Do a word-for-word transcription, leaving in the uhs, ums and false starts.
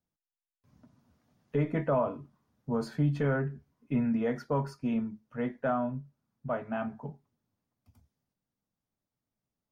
"Take It All" was featured in the Xbox game "Breakdown" by Namco.